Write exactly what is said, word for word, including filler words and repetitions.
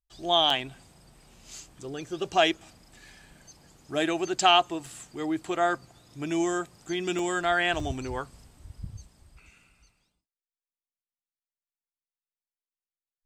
line, the length of the pipe, right over the top of where we put our manure, green manure, and our animal manure.